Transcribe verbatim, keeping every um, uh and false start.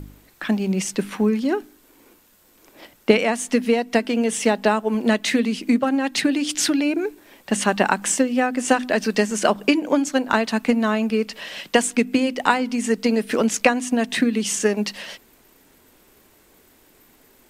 Kann die nächste Folie? Der erste Wert, da ging es ja darum, natürlich übernatürlich zu leben. Das hatte Axel ja gesagt, also dass es auch in unseren Alltag hineingeht, das Gebet, all diese Dinge für uns ganz natürlich sind.